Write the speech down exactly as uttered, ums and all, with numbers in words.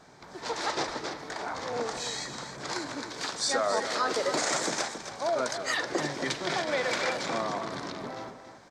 Sorry. I'll get it. Oh. Thank you. I made it.